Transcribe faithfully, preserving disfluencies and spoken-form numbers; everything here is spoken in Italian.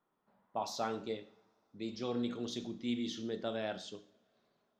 passa anche dei giorni consecutivi sul metaverso.